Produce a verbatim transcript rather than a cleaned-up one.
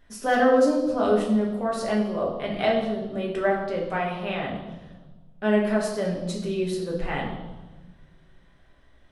This letter was enclosed in a coarse envelope and evidently directed by a hand unaccustomed to the use of a pen.